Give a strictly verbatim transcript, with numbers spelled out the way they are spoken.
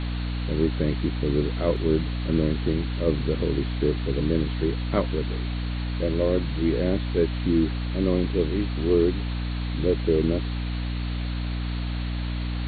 And we thank you for the outward anointing of the Holy Spirit for the ministry outwardly. And Lord, we ask that you anoint every word, that there must